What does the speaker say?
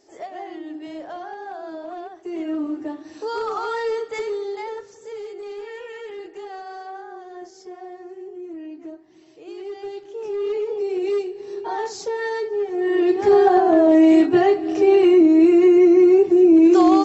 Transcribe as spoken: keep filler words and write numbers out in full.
قلبي اه توجع وقلت لنفسي نرجع عشان يرجع يبكيني عشان يرجع يبكيني